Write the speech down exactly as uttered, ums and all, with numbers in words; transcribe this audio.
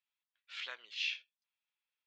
Flamiche.